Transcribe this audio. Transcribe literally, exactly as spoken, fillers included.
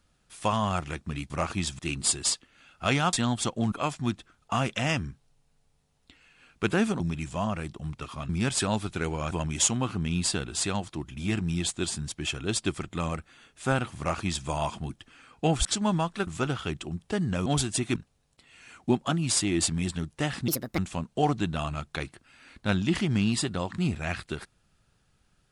Vaarlik met die praggies tenses. Hy het selfs 'n onk af moet I am. Party van om met die waarheid om te gaan, meer selfvertroue waarmee sommige mense hulle self tot leermeesters en spesialiste verklaar, verg wraggies waagmoed, of sommer maklik willigheid om te nou, ons het seker, oom Annie sê, as die mens nou tegnies op 'n punt van orde daarna kyk, dan lieg die mense dalk nie regtig.